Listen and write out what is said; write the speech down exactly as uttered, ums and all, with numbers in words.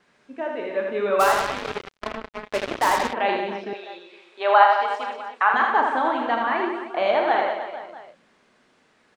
Brincadeira, viu? Eu acho que tem idade pra isso. E, e eu acho que esse, a natação, ainda mais ela,